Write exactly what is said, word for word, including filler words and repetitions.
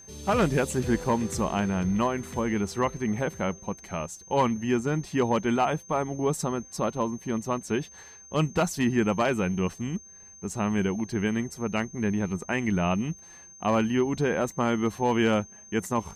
Hallo und herzlich willkommen zu einer neuen Folge des Rocketing Healthcare Podcast. Und wir sind hier heute live beim Ruhr Summit zwanzig vierundzwanzig. Und dass wir hier dabei sein durften, das haben wir der Ute Werning zu verdanken, denn die hat uns eingeladen. Aber liebe Ute, erstmal, bevor wir jetzt noch